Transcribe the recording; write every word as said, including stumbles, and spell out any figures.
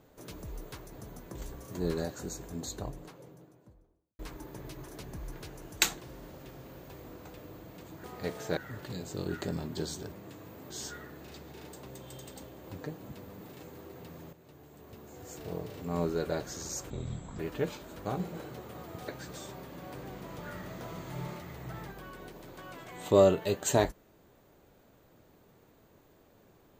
Relax and stop. Exactly. Okay, so we can adjust that. Okay. So now that axis is created on axis. For exact